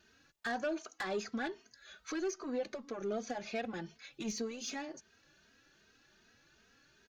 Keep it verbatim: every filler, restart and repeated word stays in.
Adolf Eichmann fue descubierto por Lothar Hermann y su hija